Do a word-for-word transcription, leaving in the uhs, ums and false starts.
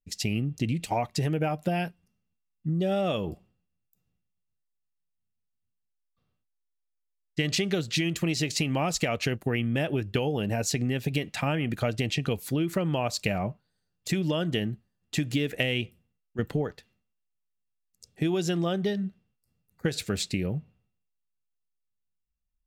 sixteen. Did you talk to him about that? No. Danchenko's June twenty sixteen Moscow trip, where he met with Dolan, had significant timing because Danchenko flew from Moscow to London to give a report. Who was in London? Christopher Steele.